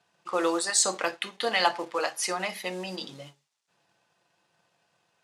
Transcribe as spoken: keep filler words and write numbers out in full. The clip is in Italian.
pericolose soprattutto nella popolazione femminile.